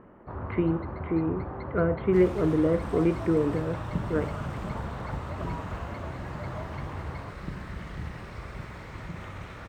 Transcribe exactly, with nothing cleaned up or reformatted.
Three, three, uh, three leg on the left, only two on the right.